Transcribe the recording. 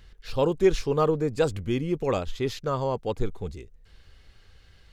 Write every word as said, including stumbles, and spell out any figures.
শরতের সোনারোদে জাস্ট বেরিয়ে পড়া শেষ না হওয়া পথের খোঁজে